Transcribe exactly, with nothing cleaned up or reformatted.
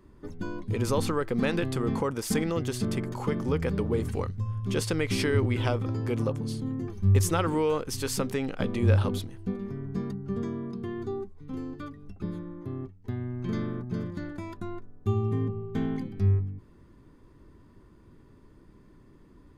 It is also recommended to record the signal just to take a quick look at the waveform, just to make sure we have good levels. It's not a rule, it's just something I do that helps me.